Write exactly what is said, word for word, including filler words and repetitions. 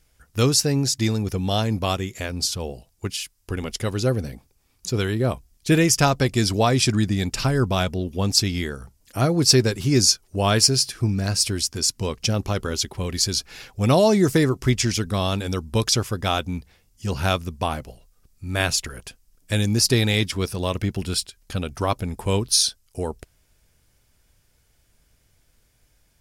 Those things dealing with the mind, body, and soul, which pretty much covers everything. So there you go. Today's topic is why you should read the entire Bible once a year. I would say that he is wisest who masters this book. John Piper has a quote. He says, "When all your favorite preachers are gone and their books are forgotten, you'll have the Bible. Master it." And in this day and age, with a lot of people just kind of dropping quotes or